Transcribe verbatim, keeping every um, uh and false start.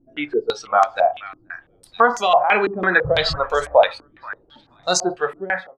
teaches us about that. First of all, how do we come into Christ in the first place? Let's just refresh